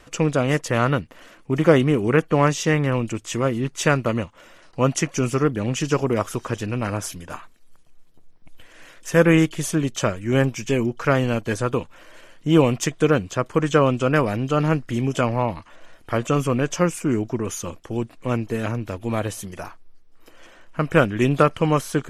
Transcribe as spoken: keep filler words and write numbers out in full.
총장의 제안은 우리가 이미 오랫동안 시행해온 조치와 일치한다며 원칙 준수를 명시적으로 약속하지는 않았습니다. 세르히 키슬리차 유엔 주재 우크라이나 대사도 이 원칙들은 자포리자 원전의 완전한 비무장화와 발전소 내 철수 요구로서 보완돼야 한다고 말했습니다. 한편 린다 토머스